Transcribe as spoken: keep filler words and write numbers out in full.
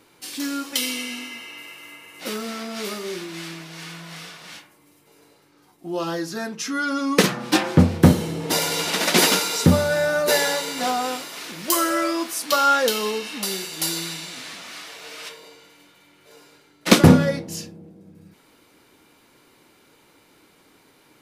to me. Oh, wise and true, smile and the world smiles with you. Night.